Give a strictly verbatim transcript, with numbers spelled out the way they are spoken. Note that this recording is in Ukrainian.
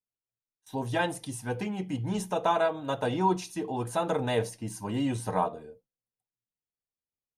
Слов'янські святині підніс татарам на тарілочці Олександр Невський своєю зрадою